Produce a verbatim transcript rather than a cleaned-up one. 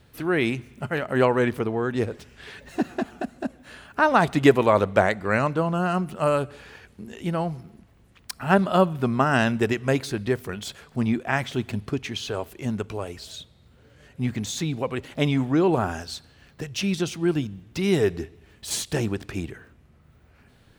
Three, are, are y'all ready for the word yet? I like to give a lot of background, don't I? I'm, uh, you know, I'm of the mind that it makes a difference when you actually can put yourself in the place. And you can see what, and you realize that Jesus really did stay with Peter.